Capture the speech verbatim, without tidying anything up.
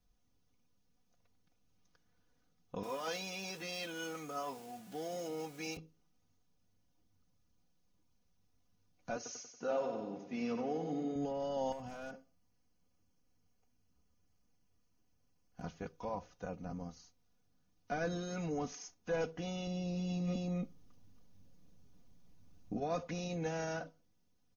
غير المغضوب. أستغفر الله. حرف قاف در نماز. المستقیم. وقنا